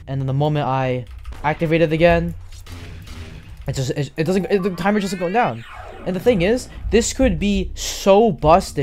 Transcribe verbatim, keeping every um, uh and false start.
And then the moment I activate it again, it just it, it doesn't. It, the timer just isn't going down. And the thing is, this could be so busted.